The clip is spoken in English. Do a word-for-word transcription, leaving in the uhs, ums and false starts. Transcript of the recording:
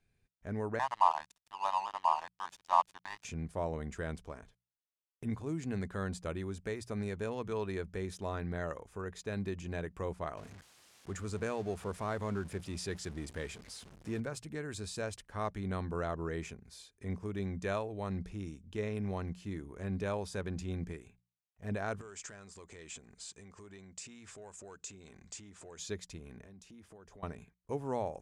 and were randomized to lenalidomide versus observation following transplant. Inclusion in the current study was based on the availability of baseline marrow for extended genetic profiling, which was available for five hundred fifty-six of these patients. The investigators assessed copy number aberrations, including D E L one P, gain one Q, and D E L seventeen P, and adverse translocations, including T four fourteen, T four sixteen, and T four twenty. Overall,